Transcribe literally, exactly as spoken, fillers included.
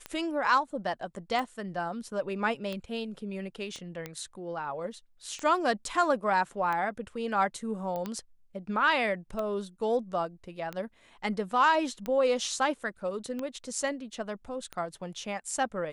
finger alphabet of the deaf and dumb so that we might maintain communication during school hours, strung a telegraph wire between our two homes, admired Poe's Goldbug together, and devised boyish cipher codes in which to send each other postcards when chance separated.